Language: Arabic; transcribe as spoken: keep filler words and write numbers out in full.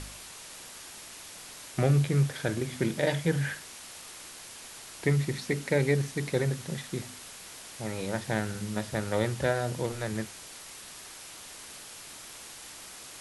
ممكن تخليك في الآخر تمشي في سكة غير السكة اللي انت كنت ماشي فيها. يعني مثلا مثلا لو انت قلنا ان